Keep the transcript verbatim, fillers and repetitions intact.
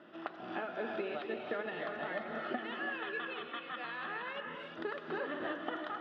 Oh, see, just don't it. No, you can't do that.